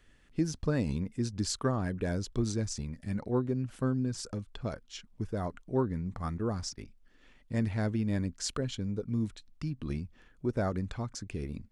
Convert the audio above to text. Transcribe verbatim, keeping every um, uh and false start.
His playing is described as possessing an organ firmness of touch without organ ponderosity, and having an expression that moved deeply without intoxicating,